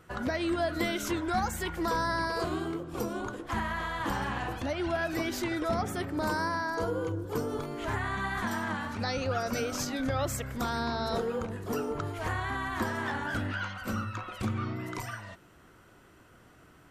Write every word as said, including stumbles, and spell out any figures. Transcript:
Meewalish man. Meewalish man. Meewalish man.